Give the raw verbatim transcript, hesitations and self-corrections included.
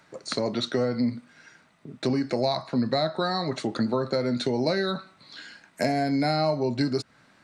So I'll just go ahead and delete the lock from the background, which will convert that into a layer. And now we'll do this.